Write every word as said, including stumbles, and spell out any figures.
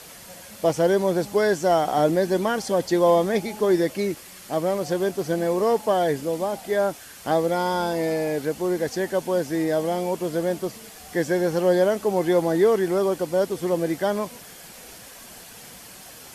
Pasaremos después a, al mes de marzo a Chihuahua, México, y de aquí habrán los eventos en Europa, Eslovaquia, habrá eh, República Checa, pues, y habrán otros eventos que se desarrollarán como Río Mayor y luego el Campeonato Suramericano.